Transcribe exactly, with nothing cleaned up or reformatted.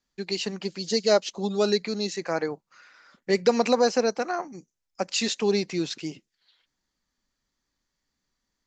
Education के पीछे कि आप स्कूल वाले क्यों नहीं सिखा रहे हो। एकदम मतलब ऐसा रहता ना, अच्छी स्टोरी थी उसकी।